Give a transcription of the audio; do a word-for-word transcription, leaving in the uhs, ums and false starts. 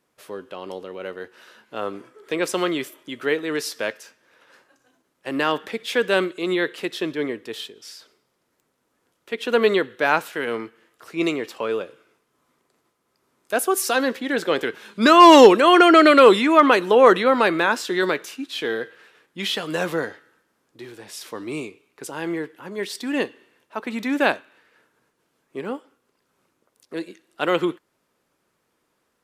for Donald or whatever. Um, think of someone you, you greatly respect, and now picture them in your kitchen doing your dishes. Picture them in your bathroom cleaning your toilet. That's what Simon Peter is going through. No, no, no, no, no, no. You are my Lord. You are my master. You're my teacher. You shall never do this for me because I'm your, I'm your student. How could you do that? You know? I don't know who